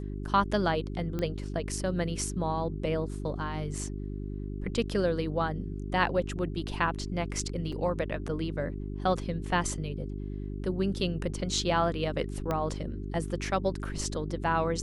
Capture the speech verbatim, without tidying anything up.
caught the light and blinked like so many small, baleful eyes. Particularly one, that which would be capped next in the orbit of the lever, held him fascinated. The winking potentiality of it thralled him, as the troubled crystal devours